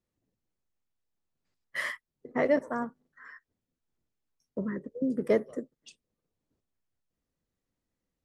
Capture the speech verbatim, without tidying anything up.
حاجة صعبة. وبعدين بجد